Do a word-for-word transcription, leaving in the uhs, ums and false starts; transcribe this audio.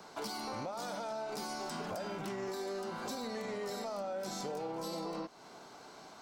my hand and give to me my soul.